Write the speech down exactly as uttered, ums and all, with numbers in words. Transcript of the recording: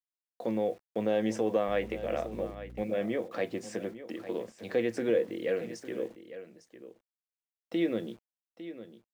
このお悩み相談相手からのお悩みを解決するっていうことをにかげつぐらいでやるんですけどっていうのに